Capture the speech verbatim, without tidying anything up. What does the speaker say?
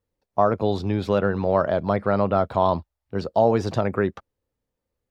articles, newsletter, and more at mike reynolds dot com. There's always a ton of great